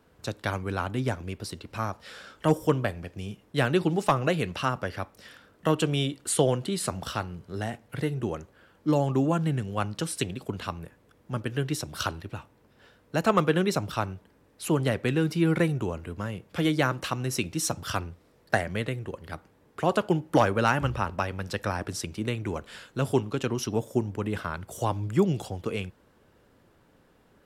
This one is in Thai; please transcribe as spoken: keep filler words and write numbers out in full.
จัดการเวลาได้อย่างมีประสิทธิภาพเราควรแบ่งแบบนี้อย่างที่คุณผู้ฟังได้เห็นภาพไปครับเราจะมีโซนที่สำคัญและเร่งด่วนลองดูว่าในหนึ่งวันเจ้าสิ่งที่คุณทำเนี่ยมันเป็นเรื่องที่สำคัญหรือเปล่าและถ้ามันเป็นเรื่องที่สำคัญส่วนใหญ่เป็นเรื่องที่เร่งด่วนหรือไม่พยายามทำในสิ่งที่สำคัญแต่ไม่เร่งด่วนครับเพราะถ้าคุณปล่อยเวลาให้มันผ่านไปมันจะกลายเป็นสิ่งที่เร่งด่วนแล้วคุณก็จะรู้สึกว่าคุณบริหารความยุ่งของตัวเอง